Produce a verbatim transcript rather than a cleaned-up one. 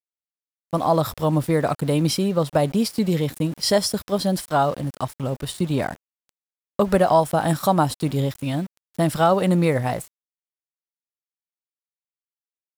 Van alle gepromoveerde academici was bij die studierichting zestig procent vrouw in het afgelopen studiejaar. Ook bij de alfa- en gamma-studierichtingen zijn vrouwen in de meerderheid.